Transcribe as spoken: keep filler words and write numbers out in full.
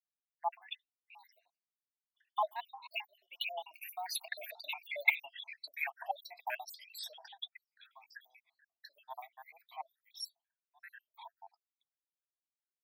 Robert Wilson. Although it became the first evidence in America to be appointed as a second to the Library of Congress.